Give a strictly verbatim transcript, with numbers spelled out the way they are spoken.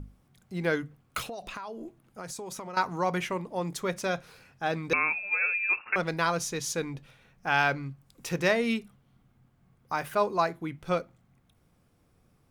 you know, Klopp out. I saw someone out rubbish on, on Twitter and uh, kind of analysis. And um, today I felt like we put